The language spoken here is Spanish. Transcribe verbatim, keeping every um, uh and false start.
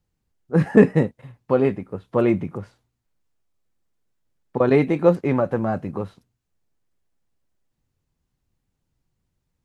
Políticos, políticos, políticos y matemáticos.